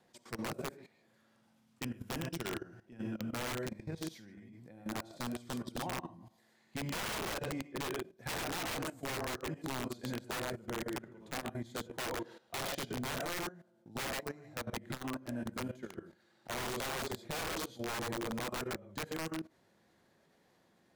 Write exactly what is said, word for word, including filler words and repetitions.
prolific inventor in American history, and that stems from his mom. He knew that he it had not been for influence in his life at a very critical time. He said, quote, "I should never likely have become an inventor. I was always a careless boy with a mother of different